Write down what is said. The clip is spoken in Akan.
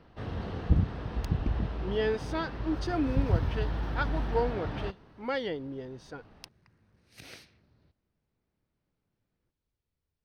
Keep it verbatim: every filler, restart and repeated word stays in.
Mmiɛnsa nkyɛmu nwɔtwe ahodoɔ nwɔtwe ma yɛn mmiɛnsa.